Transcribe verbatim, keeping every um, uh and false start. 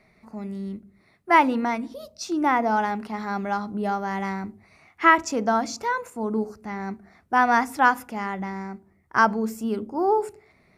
کنیم. ولی من هیچی ندارم که همراه بیاورم. هرچه داشتم فروختم و مصرف کردم. ابوسیر گفت